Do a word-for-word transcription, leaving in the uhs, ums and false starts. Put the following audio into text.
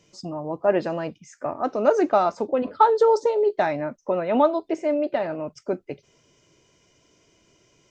その分かるじゃないですか。あとなぜかそこに環状線みたいな、この山手線みたいなのを作ってきて